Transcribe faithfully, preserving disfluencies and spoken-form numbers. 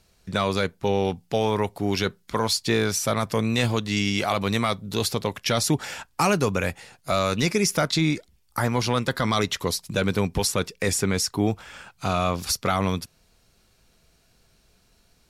naozaj po pol roku, že proste sa na to nehodí alebo nemá dostatok času. Ale dobre, uh, niekedy stačí aj možno len taká maličkosť, dajme tomu poslať es em esku uh, v správnom